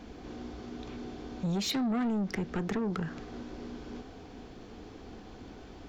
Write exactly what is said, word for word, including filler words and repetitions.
еще маленькой подруга.